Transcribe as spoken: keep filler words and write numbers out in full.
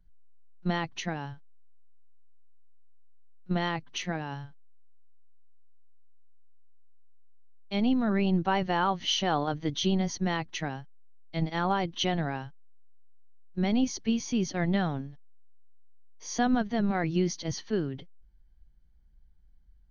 Mactra, Mactra. Any marine bivalve shell of the genus Mactra, and allied genera. Many species are known. Some of them are used as food.